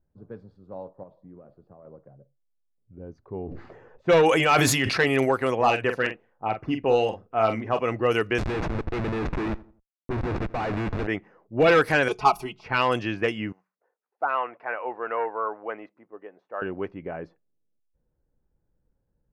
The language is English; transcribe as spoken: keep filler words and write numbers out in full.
of businesses all across the U S is how I look at it. That's cool. So, you know, obviously you're training and working with a lot of different uh, people, um, helping them grow their business in the payment industry, business advisors, everything. What are kind of the top three challenges that you've found kind of over and over when these people are getting started with you guys?